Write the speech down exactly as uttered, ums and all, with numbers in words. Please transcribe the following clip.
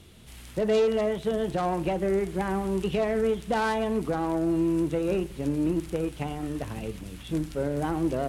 The Bailiffs all gathered round to hear his dying groans. They ate the meat they canned, hide no soup around a